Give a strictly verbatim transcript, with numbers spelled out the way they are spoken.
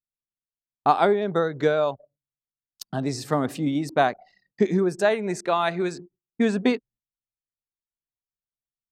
I remember a girl, and this is from a few years back, who, who was dating this guy who was he was a bit